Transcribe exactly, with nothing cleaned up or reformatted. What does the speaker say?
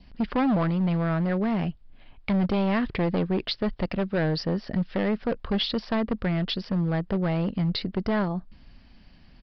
Before morning they were on their way, and the day after they reached the thicket of roses, and Fairyfoot pushed aside the branches and led the way into the dell.